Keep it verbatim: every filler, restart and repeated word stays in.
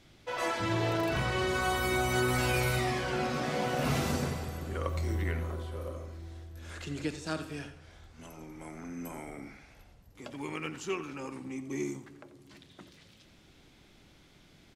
Can you get us out of here? No, no, no. Get the women and children out of me, babe.